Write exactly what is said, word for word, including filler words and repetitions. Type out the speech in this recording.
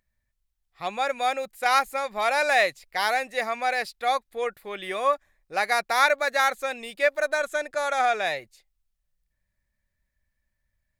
हमर मन उत्साहसँ भरल अछि कारण जे हमर स्टॉक पोर्टफोलियो लगातार बजारसँ नीके प्रदर्शन कऽ रहल अछि।